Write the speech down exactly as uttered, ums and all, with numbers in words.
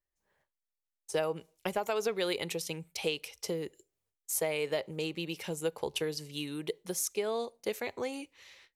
So I thought that was a really interesting take to say that maybe because the cultures viewed the skill differently,